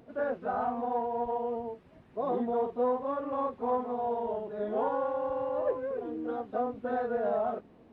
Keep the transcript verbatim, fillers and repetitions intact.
Empezamos como todos lo conocemos, un cantante de arte.